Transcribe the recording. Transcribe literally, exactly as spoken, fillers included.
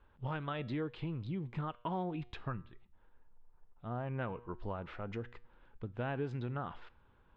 Why, my dear king, you've got all eternity." "I know it," replied Frederick, "but that isn't enough.